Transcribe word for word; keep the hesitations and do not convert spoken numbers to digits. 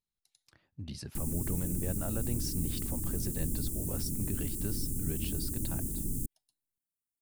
Diese Vermutungen werden allerdings nicht vom Präsident des Obersten Gerichtes, Riches, geteilt.